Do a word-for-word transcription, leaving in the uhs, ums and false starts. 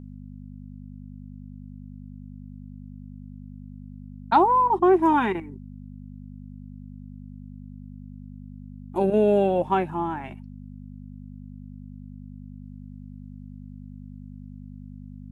ああ、はいはい。おー、はいはい。